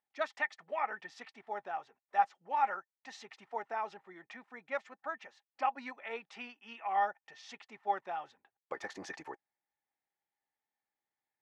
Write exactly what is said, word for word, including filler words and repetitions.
Just text WATER to sixty-four thousand. That's WATER to sixty-four thousand for your two free gifts with purchase. W A T E R to sixty-four thousand. By texting sixty-four.